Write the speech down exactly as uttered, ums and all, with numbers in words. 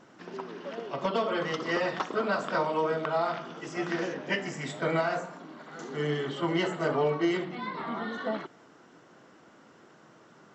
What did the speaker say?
Ako dobre viete, štrnásteho novembra dvetisícštrnásť sú miestne voľby.